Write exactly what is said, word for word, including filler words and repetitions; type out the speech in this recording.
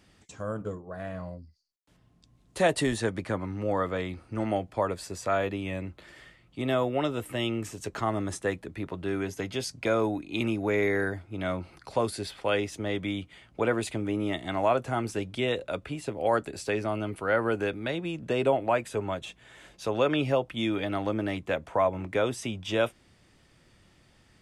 turned around. Tattoos have become more of a normal part of society, and you know, one of the things that's a common mistake that people do is they just go anywhere, you know, closest place, maybe, whatever's convenient. And a lot of times they get a piece of art that stays on them forever that maybe they don't like so much. So let me help you and eliminate that problem. Go see Jeff